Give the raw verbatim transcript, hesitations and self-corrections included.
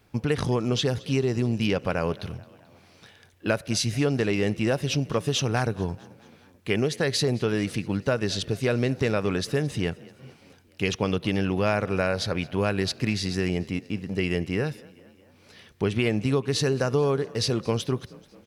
complejo no se adquiere de un día para otro. La adquisición de la identidad es un proceso largo que no está exento de dificultades, especialmente en la adolescencia, que es cuando tienen lugar las habituales crisis de identidad. Pues bien, digo que es el dador, es el constructor,